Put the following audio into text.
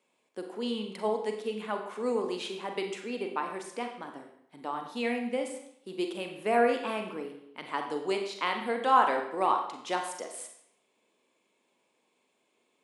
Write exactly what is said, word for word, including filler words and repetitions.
The queen told the king how cruelly she had been treated by her stepmother, and on hearing this, he became very angry and had the witch and her daughter brought to justice.